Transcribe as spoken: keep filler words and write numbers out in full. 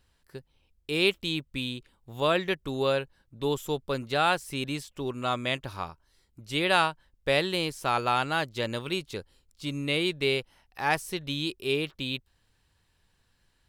ATP world tour दो सौ पंजाह् सीरीज़ टूर्नामेंट हा जेह्‌ड़ा पैह्‌लें सालाना जनवरी च चेन्नई दे एसडीएटी